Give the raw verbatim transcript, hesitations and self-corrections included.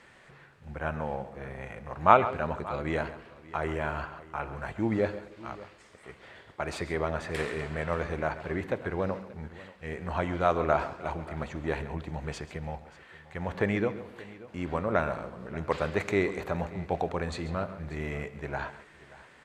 un verano eh, normal. Esperamos que todavía haya algunas lluvias. Parece que van a ser eh, menores de las previstas, pero bueno, eh, nos ha ayudado la, las últimas lluvias en los últimos meses que hemos, que hemos tenido. Y bueno, la, lo importante es que estamos un poco por encima de, de las